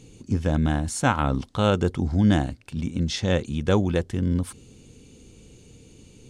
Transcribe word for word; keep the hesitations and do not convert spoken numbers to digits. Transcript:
إذا ما سعى القادة هناك لإنشاء دولة